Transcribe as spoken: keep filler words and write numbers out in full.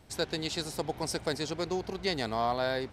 Niestety niesie ze sobą konsekwencje, że będą utrudnienia, no ale